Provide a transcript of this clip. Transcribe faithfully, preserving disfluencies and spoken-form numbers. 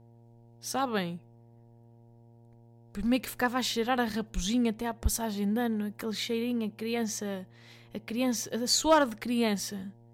Sabem? Primeiro que ficava a cheirar a raposinha até à passagem de ano, aquele cheirinho, a criança, a criança, a suor de criança.